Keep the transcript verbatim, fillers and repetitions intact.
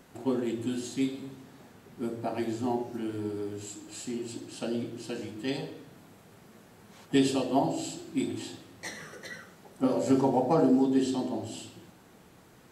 Les deux signes, euh, par exemple, euh, Sagittaire, descendance X. Alors, je ne comprends pas le mot descendance.